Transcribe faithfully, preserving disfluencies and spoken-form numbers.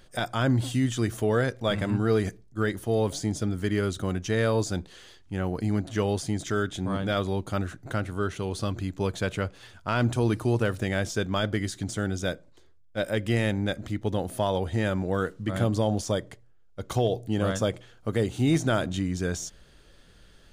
I'm hugely for it. Like, mm-hmm. I'm really grateful. I've seen some of the videos going to jails, and, you know, he went to Joel Osteen's church, and right. that was a little con- controversial with some people, et cetera. I'm totally cool with everything. I said my biggest concern is that, uh, again, that people don't follow him, or it becomes right. almost like a cult. You know, right. it's like, okay, he's not Jesus.